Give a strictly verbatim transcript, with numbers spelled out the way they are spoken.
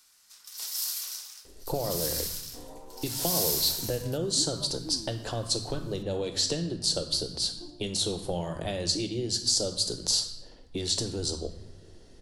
Corollary. It follows that no substance, and consequently no extended substance, insofar as it is substance, is divisible.